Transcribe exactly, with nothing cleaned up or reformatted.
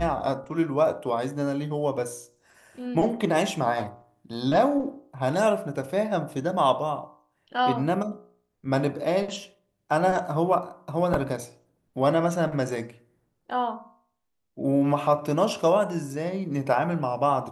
طول الوقت وعايزني انا ليه هو بس. امم. ممكن اعيش معاه لو هنعرف نتفاهم في ده مع بعض. اه. انما ما نبقاش انا هو هو نرجسي وانا مثلا مزاجي، اه. وما حطيناش قواعد ازاي نتعامل مع بعض